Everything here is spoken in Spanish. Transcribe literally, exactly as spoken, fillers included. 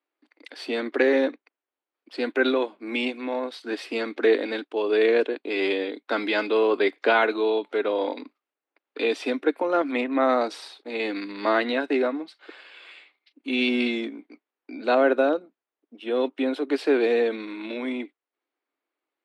Siempre siempre los mismos de siempre en el poder, eh, cambiando de cargo, pero, eh, siempre con las mismas, eh, mañas, digamos. Y la verdad, yo pienso que se ve muy